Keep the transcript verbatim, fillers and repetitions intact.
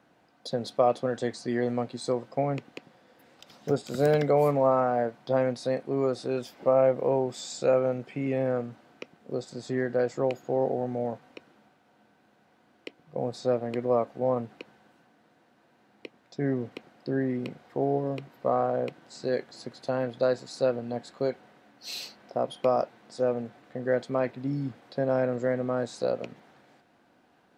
ten spots. Winner takes the year. The monkey silver coin. List is in. Going live. Time in Saint Louis is five oh seven p m List is here. Dice roll four or more. Going seven. Good luck. One, two, three, four, five, six. Six times. Dice is seven. Next click. Top spot. Seven. Congrats, Mike D. Ten items. Randomized seven.